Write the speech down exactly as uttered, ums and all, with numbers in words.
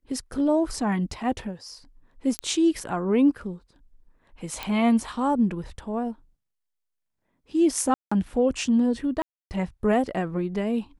His clothes are in tatters, his cheeks are wrinkled, his hands hardened with toil. He is so unfortunate who doesn't have bread every day.